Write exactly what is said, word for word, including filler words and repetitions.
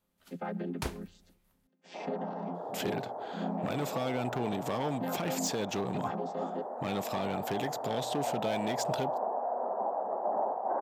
Fehlt. Meine Frage an Toni, warum pfeift Sergio immer? Meine Frage an Felix, brauchst du für deinen nächsten Trip